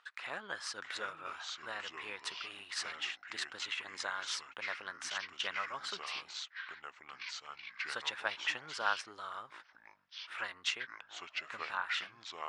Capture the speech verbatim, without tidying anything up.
careless observer there appear to be such dispositions as benevolence and generosity, such affections as love, friendship, compassion,